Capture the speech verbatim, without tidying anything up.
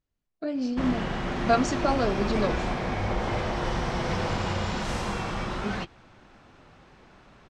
Imagina. Vamos se falando de novo.